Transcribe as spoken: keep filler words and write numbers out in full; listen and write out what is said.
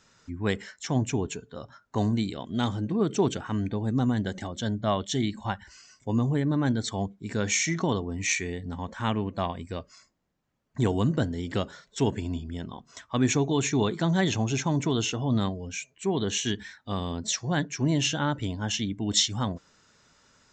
一位创作者的功力哦。那很多的作者他们都会慢慢的挑战到这一块，我们会慢慢的从一个虚构的文学，然后踏入到一个有文本的一个作品里面哦。好比说过去我刚开始从事创作的时候呢，我做的是呃，除幻除念师阿平，它是一部奇幻